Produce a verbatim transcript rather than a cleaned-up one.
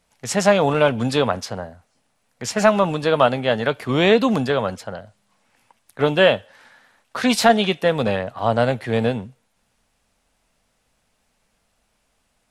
세상에 오늘날 문제가 많잖아요. 세상만 문제가 많은 게 아니라 교회에도 문제가 많잖아요. 그런데 크리스찬이기 때문에 아 나는 교회는